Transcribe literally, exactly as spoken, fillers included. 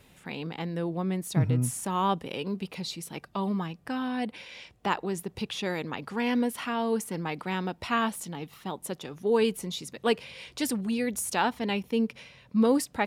frame. And the woman started mm-hmm. sobbing because she's like, oh my God, that was the picture in my grandma's house, and my grandma passed and I felt such a void. And she's been like just weird stuff. And I think most practitioners